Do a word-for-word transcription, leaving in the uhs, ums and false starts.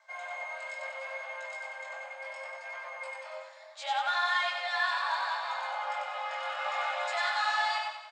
Jamaica.